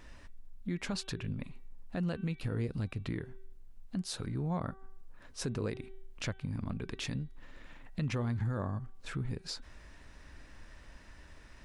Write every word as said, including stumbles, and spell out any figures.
You trusted in me, and let me carry it like a deer. And so you are, said the lady, chucking him under the chin, and drawing her arm through his.